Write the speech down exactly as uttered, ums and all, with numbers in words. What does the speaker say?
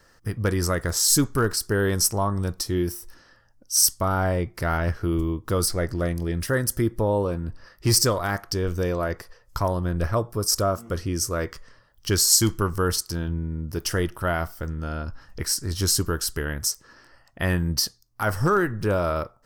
but he's like a super experienced, long in the tooth spy guy who goes to like Langley and trains people, and he's still active. They like call him in to help with stuff, but he's like just super versed in the tradecraft and the he's just super experienced. And I've heard uh,